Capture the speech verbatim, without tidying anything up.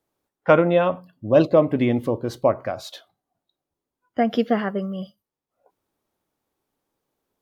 Karunya, welcome to the InFocus podcast. Thank you for having me.